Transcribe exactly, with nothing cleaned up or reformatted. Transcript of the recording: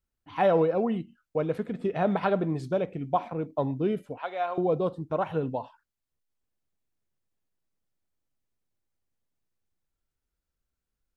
حيوي قوي، ولا فكره اهم حاجه بالنسبه لك البحر يبقى نظيف وحاجه هو دوت انت رايح للبحر؟